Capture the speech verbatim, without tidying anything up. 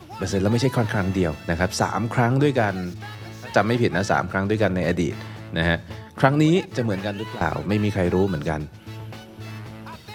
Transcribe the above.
เปอร์เซ็นต์แล้วไม่ใช่ครั้งครั้งเดียวนะครับสามครั้งด้วยกันจำไม่ผิดนะสามครั้งด้วยกันในอดีตนะฮะครั้งนี้จะเหมือนกันหรือเปล่าไม่มีใครรู้เหมือนกัน